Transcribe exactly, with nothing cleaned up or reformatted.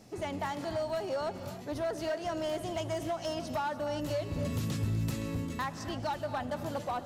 Entangle over here, which was really amazing. Like there's no age bar doing it. Actually got a wonderful opportunity.